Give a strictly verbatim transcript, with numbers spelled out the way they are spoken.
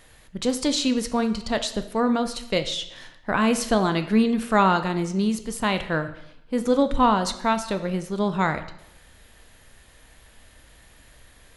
But just as she was going to touch the foremost fish, her eyes fell on a green frog on his knees beside her. His little paws crossed over his little heart.